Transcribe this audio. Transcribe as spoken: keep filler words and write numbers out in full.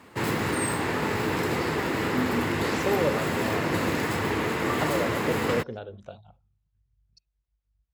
そうだね。カメラがもっと良くなるみたいな。